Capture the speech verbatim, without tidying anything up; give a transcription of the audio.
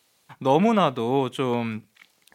너무나도 좀